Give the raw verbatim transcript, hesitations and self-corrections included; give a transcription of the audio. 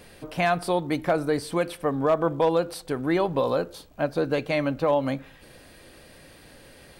Canceled because they switched from rubber bullets to real bullets. That's what they came and told me.